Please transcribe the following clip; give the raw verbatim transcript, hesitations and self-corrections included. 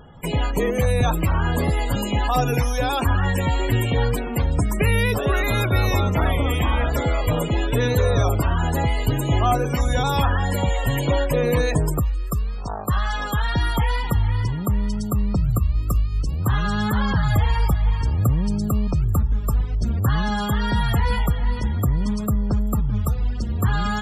Yeah. Hallelujah. Victory, victory. Yeah. Hallelujah. Yeah.